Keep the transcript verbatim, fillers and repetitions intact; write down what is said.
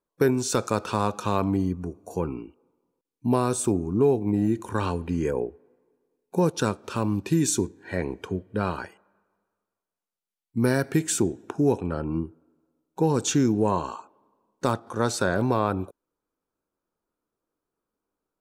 เป็นสกทาคามีบุคคลมาสู่โลกนี้คราวเดียวก็จักทำที่สุดแห่งทุกข์ได้แม้ภิกษุพวกนั้นก็ชื่อว่าตัดกระแสมาร